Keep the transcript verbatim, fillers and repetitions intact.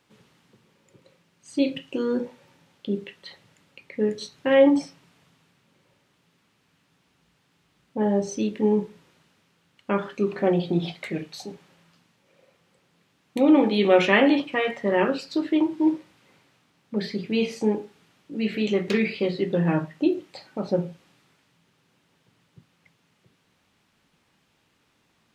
Siebtel gibt gekürzt eins, äh, sieben Achtel kann ich nicht kürzen. Nun, um die Wahrscheinlichkeit herauszufinden, muss ich wissen, wie viele Brüche es überhaupt gibt. Also